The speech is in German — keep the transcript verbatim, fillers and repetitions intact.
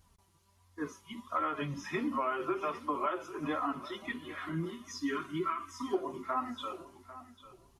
Es gibt allerdings Hinweise, dass bereits in der Antike die Phönizier die Azoren kannten.